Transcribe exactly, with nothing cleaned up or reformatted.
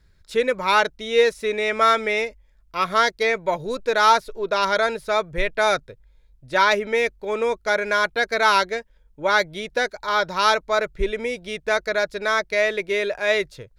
दक्षिण भारतीय सिनेमामे अहाँकेँ बहुत रास उदाहरणसब भेटत जाहिमे कोनो कर्नाटक राग वा गीतक आधारपर फिल्मी गीतक रचना कयल गेल अछि।